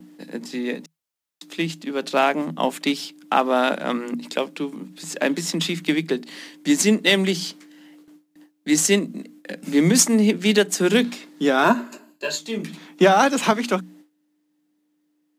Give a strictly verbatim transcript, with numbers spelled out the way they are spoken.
die, die Pflicht übertragen auf dich, aber ähm, ich glaube, du bist ein bisschen schief gewickelt. Wir sind nämlich, wir sind, wir müssen wieder zurück. Ja. Das stimmt. Ja, das habe ich doch